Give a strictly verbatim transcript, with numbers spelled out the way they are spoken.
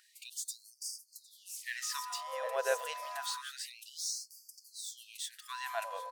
Elle est sortie au mois d'avril mille neuf cent soixante-dix. Son troisième album.